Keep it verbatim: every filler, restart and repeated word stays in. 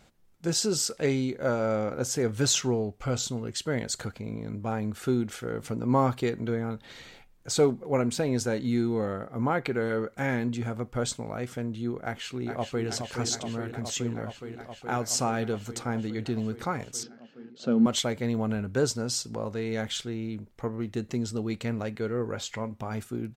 This is a, uh, let's say, a visceral personal experience, cooking and buying food for, from the market and doing on. So what I'm saying is that you are a marketer and you have a personal life and you actually, actually operate as actually, a customer, actually, consumer operate, operate, outside operate, of the time that you're dealing with clients. So much like anyone in a business, well, they actually probably did things in the weekend, like go to a restaurant, buy food,